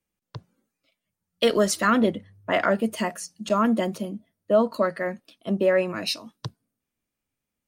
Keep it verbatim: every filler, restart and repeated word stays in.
It was founded by architects John Denton, Bill Corker, and Barry Marshall.